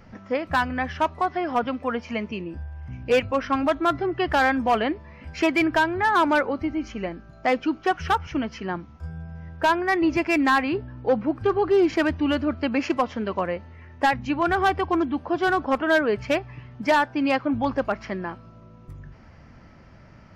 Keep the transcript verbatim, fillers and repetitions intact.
কাঙ্গনার সব কথাই হজম করেছিলেন তিনি। এরপর সংবাদ মাধ্যমকে কারণ বলেন, সেদিন কাঙ্গনা আমার অতিথি ছিলেন, তাই চুপচাপ সব শুনেছিলাম। কাঙ্গনা নিজেকে নারী ও ভুক্তভোগী হিসেবে তুলে ধরতে বেশি পছন্দ করে। তার জীবনে হয়তো কোনো দুঃখজনক ঘটনা রয়েছে যা তিনি এখন বলতে পারছেন না।